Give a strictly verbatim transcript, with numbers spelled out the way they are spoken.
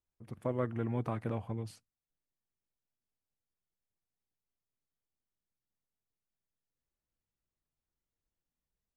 بتتفرج للمتعة كده وخلاص.